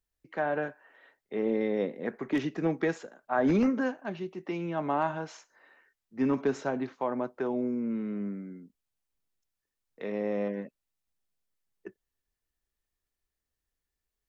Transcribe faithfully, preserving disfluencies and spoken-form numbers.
cara, é, é porque a gente não pensa, ainda a gente tem amarras de não pensar de forma tão... É,